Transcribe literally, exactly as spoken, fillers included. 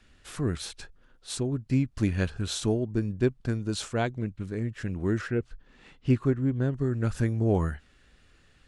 First, so deeply had his soul been dipped in this fragment of ancient worship, he could remember nothing more.